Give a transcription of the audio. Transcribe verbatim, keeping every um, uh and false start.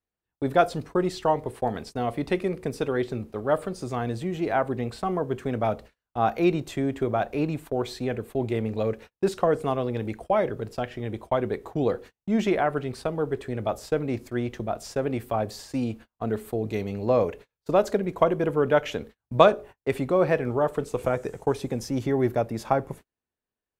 we've got some pretty strong performance. Now, if you take into consideration that the reference design is usually averaging somewhere between about uh, eighty-two to about eighty-four C under full gaming load, this card's not only going to be quieter, but it's actually going to be quite a bit cooler, usually averaging somewhere between about seventy-three to about seventy-five C under full gaming load. So that's going to be quite a bit of a reduction. But if you go ahead and reference the fact that, of course, you can see here we've got these high